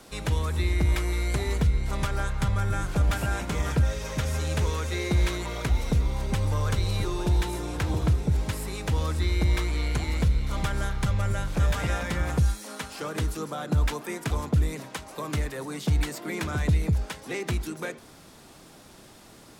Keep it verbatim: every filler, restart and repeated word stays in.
Shorty too bad, no go fit complain. Come here the way she dey scream my name. Lady too back.